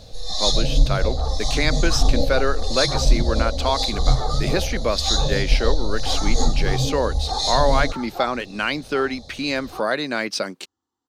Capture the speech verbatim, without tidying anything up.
published, titled, The Campus Confederate Legacy We're Not Talking About. The history buffs for today's show were Rick Sweet and Jay Swords. R O I can be found at nine thirty p.m. Friday nights on